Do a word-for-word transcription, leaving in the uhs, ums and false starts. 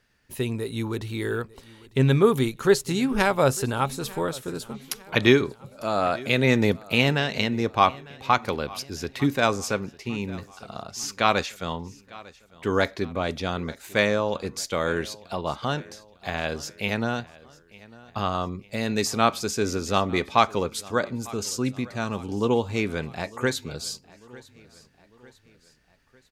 thing that you would hear in the movie. Chris, do you have a synopsis for us for this one? I do. Uh, Anna and the Anna and the Apocalypse is a two thousand seventeen uh, Scottish film directed by John McPhail. It stars Ella Hunt as Anna. Um, and the synopsis is a zombie apocalypse threatens the sleepy town of Little Haven at Christmas.